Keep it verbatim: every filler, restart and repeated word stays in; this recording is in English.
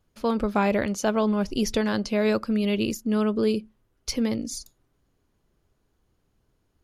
phone provider in several northeastern Ontario communities, notably Timmins.